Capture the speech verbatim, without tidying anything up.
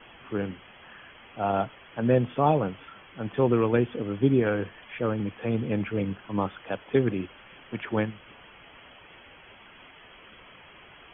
grim. Uh, and then silence until the release of a video showing the team entering Hamas captivity, which went